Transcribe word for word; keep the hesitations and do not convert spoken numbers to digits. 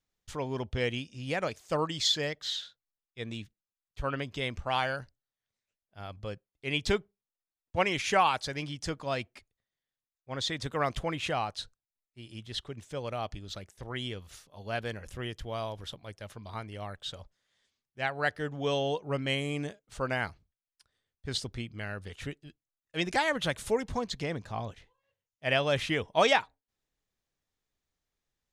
for a little bit. He he had like thirty-six in the tournament game prior, uh, but and he took plenty of shots. I think he took like I want to say he took around twenty shots. He he just couldn't fill it up. He was like three of eleven or three of twelve or something like that from behind the arc. So that record will remain for now. Pistol Pete Maravich. I mean, the guy averaged like forty points a game in college at L S U. Oh, yeah.